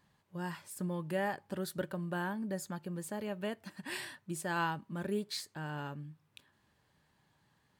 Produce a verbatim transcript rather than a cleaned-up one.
Wah, semoga terus berkembang dan semakin besar ya, Bet. Bisa me-reach, mmm